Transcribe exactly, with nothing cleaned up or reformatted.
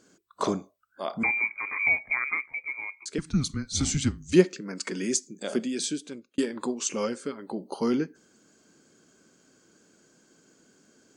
kun. Nej. Skæftedes med, så synes jeg virkelig, man skal læse den, ja. Fordi jeg synes, den giver en god sløjfe og en god krølle.